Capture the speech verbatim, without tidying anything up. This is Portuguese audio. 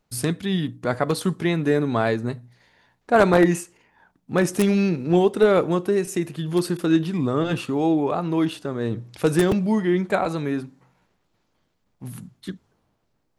sempre acaba surpreendendo mais, né? Cara, mas, mas tem um- uma outra, uma outra receita aqui de você fazer de lanche ou à noite também. Fazer hambúrguer em casa mesmo.